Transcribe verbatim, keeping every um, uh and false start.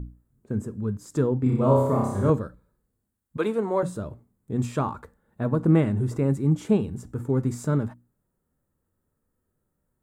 since it would still be well frosted over, but even more so, in shock at what the man who stands in chains before the Son of